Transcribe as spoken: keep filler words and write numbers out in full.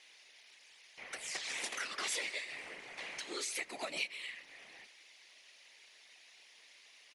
博士、どうしてここに。